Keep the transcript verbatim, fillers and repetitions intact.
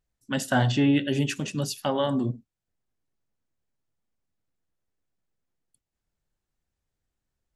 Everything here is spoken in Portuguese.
Mais tarde a gente continua se falando.